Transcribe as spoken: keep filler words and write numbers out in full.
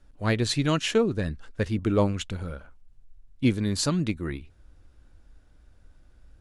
Why does he not show, then, that he belongs to her, even in some degree?